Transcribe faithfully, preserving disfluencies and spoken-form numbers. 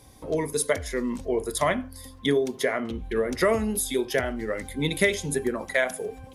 all of the spectrum all of the time. You'll jam your own drones, you'll jam your own communications if you're not careful.